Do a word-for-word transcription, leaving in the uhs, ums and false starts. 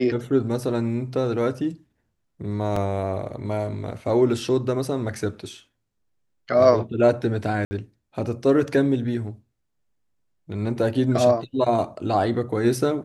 ايه. افرض مثلا ان انت دلوقتي ما ما, ما في اول الشوط ده مثلا ما كسبتش، او اه. طلعت متعادل، هتضطر تكمل بيهم، لان انت اكيد مش اه. هتطلع لعيبه كويسه